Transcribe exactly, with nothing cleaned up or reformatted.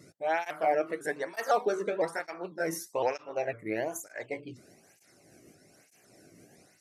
Ah, cara, pensadinha. Mas uma coisa que eu gostava muito da escola quando era criança é que aqui